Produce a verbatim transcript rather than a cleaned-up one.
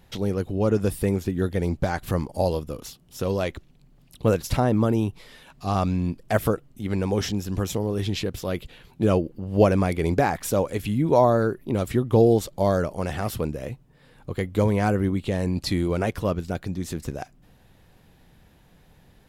Like, what are the things that you're getting back from all of those? So like, whether it's time, money, um, effort, even emotions in personal relationships, like, you know, what am I getting back? So if you are, you know, if your goals are to own a house one day, okay, going out every weekend to a nightclub is not conducive to that.